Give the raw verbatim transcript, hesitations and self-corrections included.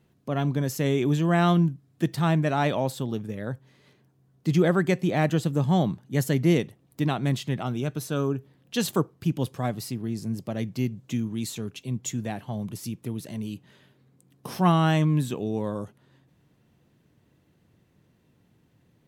but I'm going to say it was around the time that I also lived there. Did you ever get the address of the home? Yes, I did. Did not mention it on the episode, just for people's privacy reasons, but I did do research into that home to see if there was any crimes or